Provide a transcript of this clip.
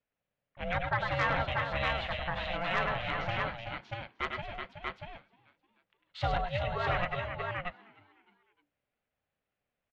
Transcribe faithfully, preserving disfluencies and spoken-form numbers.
So if you want